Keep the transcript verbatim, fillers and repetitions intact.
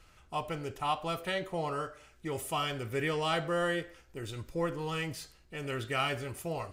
Up in the top left-hand corner, you'll find the video library, there's important links, and there's guides and forms.